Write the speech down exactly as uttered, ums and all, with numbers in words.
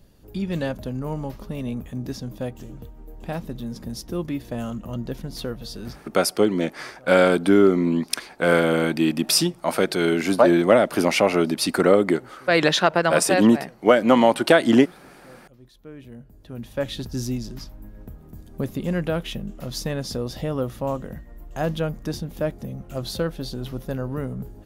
Even after normal cleaning and disinfecting, pathogens can still be found on different surfaces. Pas spoil, mais euh, de euh, des, des psys, en fait, euh, juste ouais. des, voilà, prise en charge des psychologues. Ouais, il lâchera pas davantage. C'est limite. Ouais. ouais, non, mais en tout cas, il est. Of exposure to infectious diseases. With the introduction of SaniSil's Halo Fogger, adjunct disinfecting of surfaces within a room